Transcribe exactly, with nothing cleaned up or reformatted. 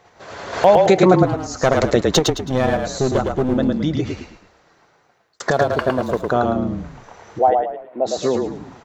Oke teman-teman, sekarang kita cek ya sudah pun mendidih. Sekarang kita masukkan white mushroom.